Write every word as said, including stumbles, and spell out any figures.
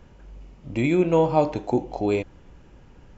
Do YOU know How to Cook Kuih